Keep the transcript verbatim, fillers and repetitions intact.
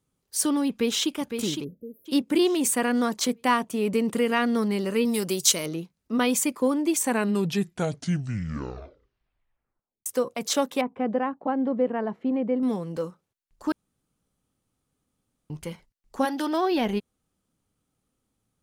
Sono i pesci cattivi. I primi saranno accettati ed entreranno nel regno dei cieli, ma i secondi saranno gettati via. Questo è ciò che accadrà quando verrà la fine del mondo. Quando noi arriviamo